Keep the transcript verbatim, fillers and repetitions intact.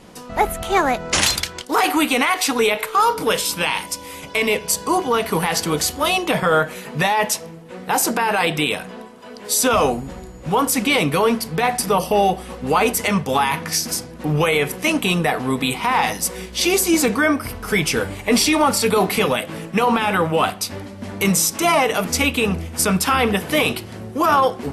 Let's kill it. Like we can actually accomplish that. And it's Oobleck who has to explain to her that that's a bad idea. So, once again, going back to the whole white and black's way of thinking that Ruby has. She sees a Grimm creature, and she wants to go kill it, no matter what. Instead of taking some time to think, well,